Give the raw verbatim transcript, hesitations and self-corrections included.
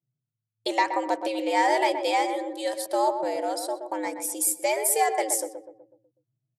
y la compatibilidad de la idea de un Dios todopoderoso con la existencia del subjetivo.